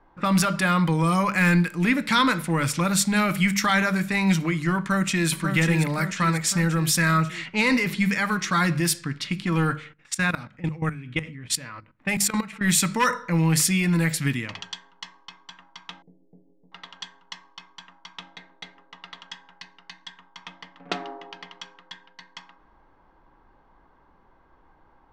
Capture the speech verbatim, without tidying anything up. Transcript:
thumbs up down below and leave a comment for us. Let us know if you've tried other things, what your approach is for approaches, getting an electronic approaches, snare drum approaches, sound, approaches. and if you've ever tried this particular setup in order to get your sound. Thanks so much for your support, and we'll see you in the next video.